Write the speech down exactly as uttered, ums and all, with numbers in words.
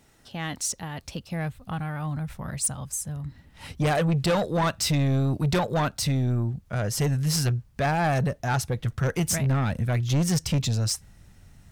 can't uh, take care of on our own or for ourselves. So yeah, and we don't want to we don't want to uh, say that this is a bad aspect of prayer. It's right. not. In fact, Jesus teaches us